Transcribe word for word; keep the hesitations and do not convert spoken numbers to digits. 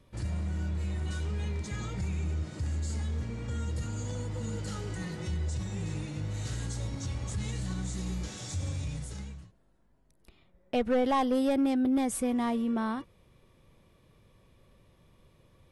ဧပြီလ၄ရက်နေ့မနက်ဆယ်နာရီမှာ